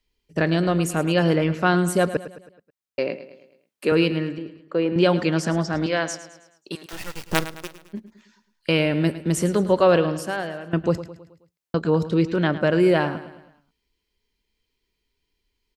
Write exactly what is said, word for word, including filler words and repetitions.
extrañando a mis amigas de la infancia, pero que, que, hoy, en el, que hoy en día, aunque no seamos amigas, intuyo que están bien. Eh, me, me siento un poco avergonzada de haberme puesto que vos tuviste una pérdida